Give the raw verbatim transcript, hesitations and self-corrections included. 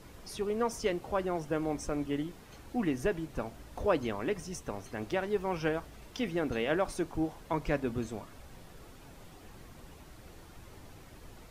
sur une ancienne croyance d'un monde Sangheili où les habitants croyaient en l'existence d'un guerrier vengeur qui viendrait à leur secours en cas de besoin.